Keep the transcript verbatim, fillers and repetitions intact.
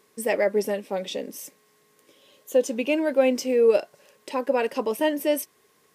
that represent functions. So to begin, we're going to talk about a couple sentences.